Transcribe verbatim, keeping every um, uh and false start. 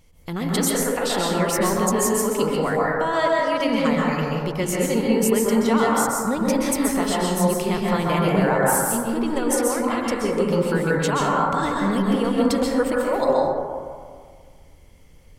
And I'm just the professional your small business is looking for. But you didn't hire me because you didn't use LinkedIn Jobs. LinkedIn has professionals you can't find anywhere else, including those who aren't actively looking for a new job, but might be open to the perfect role.